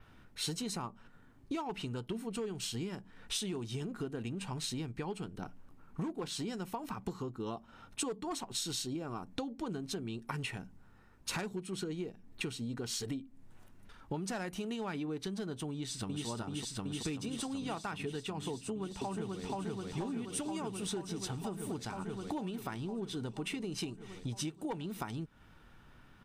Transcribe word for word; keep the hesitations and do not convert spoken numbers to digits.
实际上，药品的毒副作用实验是有严格的临床实验标准的。如果实验的方法不合格，做多少次实验啊都不能证明安全。柴胡注射液就是一个实例。我们再来听另外一位真正的中医是怎么说的。北京中医药大学的教授朱文涛认为，由于中药注射剂成分复杂，过敏反应物质的不确定性以及过敏反应